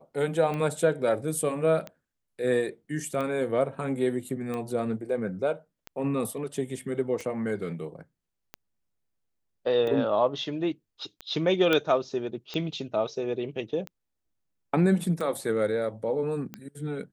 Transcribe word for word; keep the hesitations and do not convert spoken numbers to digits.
Önce anlaşacaklardı. Sonra e, üç tane ev var. Hangi evi kimin alacağını bilemediler. Ondan sonra çekişmeli boşanmaya döndü olay. Ee, Bu- Abi şimdi ki- kime göre tavsiye vereyim? Kim için tavsiye vereyim peki? Annem için tavsiye ver ya. Babamın yüzünü